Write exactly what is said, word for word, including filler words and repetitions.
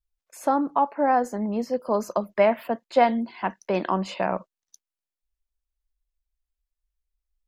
Some operas and musicals of Barefoot Gen have been on show.